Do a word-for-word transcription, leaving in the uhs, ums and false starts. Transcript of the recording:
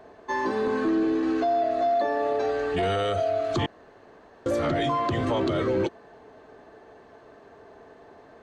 也才樱花白露。